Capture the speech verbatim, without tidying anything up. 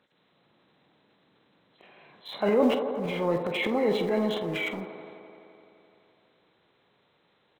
Салют, Джой, почему я тебя не слышу?